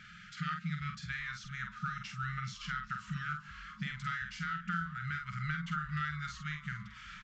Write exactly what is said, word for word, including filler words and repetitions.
talking about today as we approach Romans chapter four. The entire chapter. I met with a mentor of mine this week, and